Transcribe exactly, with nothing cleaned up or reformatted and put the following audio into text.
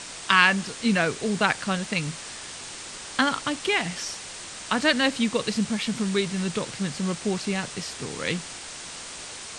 and, you know, all that kind of thing. And I guess, I don't know if you got this impression from reading the documents and reporting out this story,